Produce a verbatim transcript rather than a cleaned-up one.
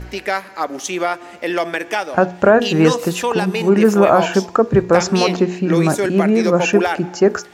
Отправь весточку. Вылезла ошибка при просмотре фильма Иви. В ошибке текст